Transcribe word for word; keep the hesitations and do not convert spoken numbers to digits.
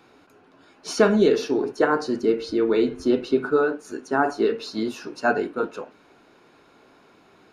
香叶树夹趾节蜱为节蜱科紫夹节蜱属下的一个种。